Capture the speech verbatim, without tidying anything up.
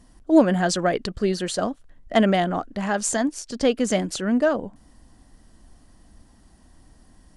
A woman has a right to please herself, and a man ought to have sense to take his answer and go.